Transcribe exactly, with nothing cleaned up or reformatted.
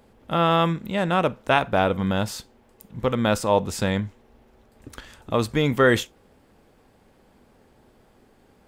Um, yeah, not a, that bad of a mess, but a mess all the same. I was being very